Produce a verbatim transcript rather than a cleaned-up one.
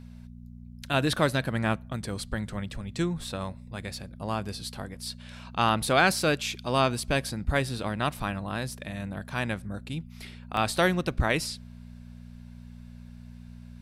Uh, this card's not coming out until spring twenty twenty-two, so like I said, a lot of this is targets. Um, so as such, a lot of the specs and prices are not finalized and are kind of murky. Uh, starting with the price,